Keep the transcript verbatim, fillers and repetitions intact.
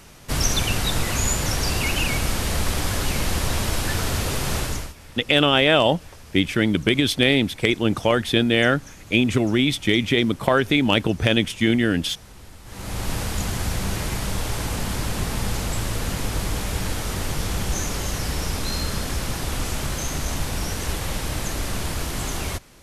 The N I L featuring the biggest names. Caitlin Clark's in there, Angel Reese, J J McCarthy, Michael Penix Junior, and